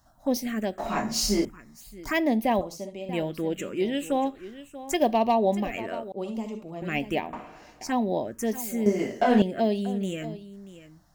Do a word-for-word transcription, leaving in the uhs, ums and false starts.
或是它的款式，它能在我身边留多久，也就是说这个包包我买了我应该就不会卖掉。像我这次二零二一年